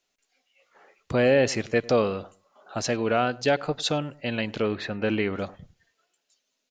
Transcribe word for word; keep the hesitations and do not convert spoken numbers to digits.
Puede decirte todo", asegura Jacobson en la introducción del libro.